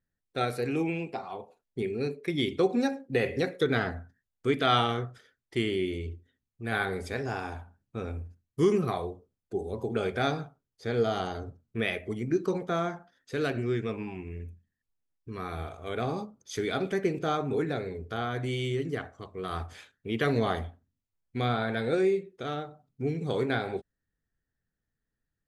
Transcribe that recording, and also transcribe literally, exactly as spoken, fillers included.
Ta sẽ luôn tạo những cái gì tốt nhất, đẹp nhất cho nàng. Với ta thì nàng sẽ là ờ, vương hậu của cuộc đời ta, sẽ là mẹ của những đứa con ta, sẽ là người mà mà ở đó sưởi ấm trái tim ta mỗi lần ta đi đến giặc hoặc là đi ra ngoài. Mà nàng ơi, ta muốn hỏi nàng một